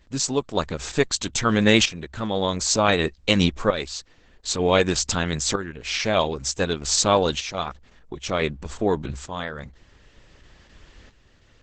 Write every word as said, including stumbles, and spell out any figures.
This looked like a fixed determination to come alongside at any price, so I this time inserted a shell instead of a solid shot, which I had before been firing.